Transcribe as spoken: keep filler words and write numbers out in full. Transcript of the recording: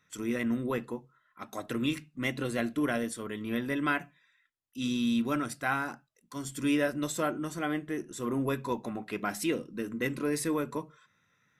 construida en un hueco a cuatro mil metros de altura de sobre el nivel del mar y bueno, está construida no, so- no solamente sobre un hueco como que vacío, de- dentro de ese hueco